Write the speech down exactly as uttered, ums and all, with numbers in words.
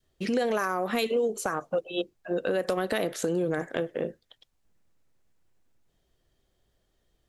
เรื่องราวให้ลูกสาวตัวเองเออเออตรงนั้นก็แอบซึ้งอยู่นะเออเออ